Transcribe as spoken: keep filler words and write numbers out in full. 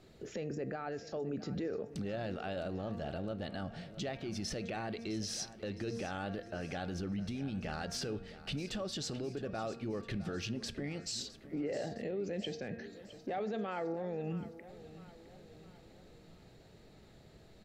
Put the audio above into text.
things that God has told me to do. Yeah, I, I love that. I love that. Now, Jackie, as you said, God is a good God. Uh, God is a redeeming God. So can you tell us just a little bit about your conversion experience? Yeah, it was interesting. Yeah, I was in my room